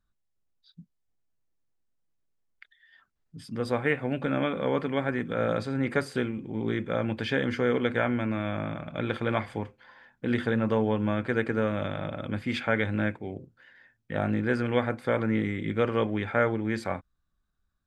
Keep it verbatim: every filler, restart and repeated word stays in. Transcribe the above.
بس ده صحيح، وممكن أوقات أوقات الواحد يبقى أساسا يكسل ويبقى متشائم شوية، يقول لك يا عم أنا إيه اللي خليني أحفر، إيه اللي خليني أدور، ما كده كده مفيش حاجة هناك و... يعني لازم الواحد فعلا ي- يجرب ويحاول ويسعى.